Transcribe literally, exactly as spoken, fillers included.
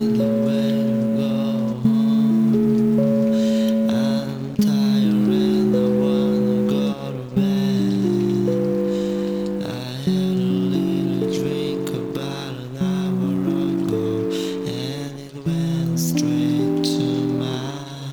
Straight to my